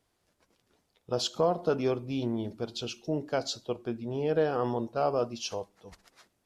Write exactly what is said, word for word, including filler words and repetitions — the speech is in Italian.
La scorta di ordigni per ciascun cacciatorpediniere ammontava a diciotto.